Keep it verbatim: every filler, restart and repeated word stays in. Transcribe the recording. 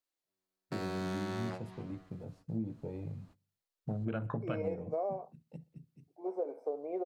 Uy, esas películas. Uy, fue un gran Sí, compañero. no, incluso el sonido